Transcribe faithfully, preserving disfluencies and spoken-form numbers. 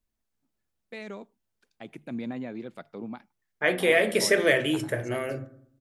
Pero hay que también añadir el factor humano. Hay que, hay que ser realistas, ¿no?